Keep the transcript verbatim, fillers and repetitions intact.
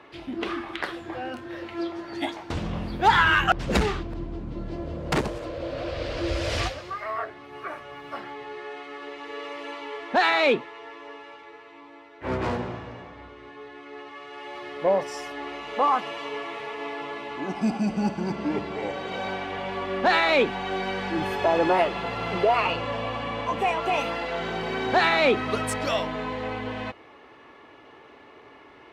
Hei! Bos, bos. Hey! Spider-Man, die. Okay, okay. Hey! Let's go.